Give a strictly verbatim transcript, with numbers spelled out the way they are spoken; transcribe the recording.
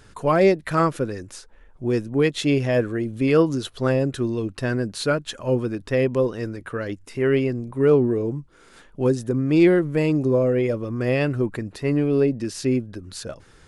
quiet confidence with which he had revealed his plan to Lieutenant Such over the table in the Criterion grill room was the mere vainglory of a man who continually deceived himself.